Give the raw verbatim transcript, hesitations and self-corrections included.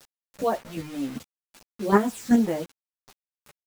What you mean? Last Sunday,